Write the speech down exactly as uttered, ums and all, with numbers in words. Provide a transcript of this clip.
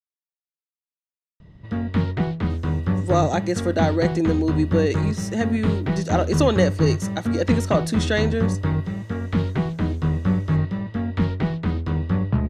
Well, I guess for directing the movie, but you have you? Did, I don't, it's on Netflix. I forget. I think it's called Two Strangers.